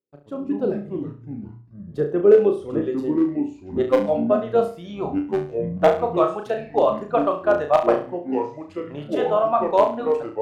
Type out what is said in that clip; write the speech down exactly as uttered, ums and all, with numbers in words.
ଆଚମ୍ବିତ ଲାଗିଲା ଯେତେବେଳେ ମୁଁ ଶୁଣିଲି ଯେ ଏକ କମ୍ପାନୀର ସିଇଓ ତାଙ୍କ କର୍ମଚାରୀଙ୍କୁ ଅଧିକ ଟଙ୍କା ଦେବା ପାଇଁ ନିଜେ ଦରମା କମ୍ ନେଉଛନ୍ତି।